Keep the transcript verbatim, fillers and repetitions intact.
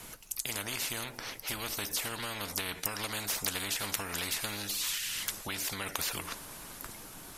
In addition, he was the chairman of the Parliament's Delegation for Relations with Mercosur.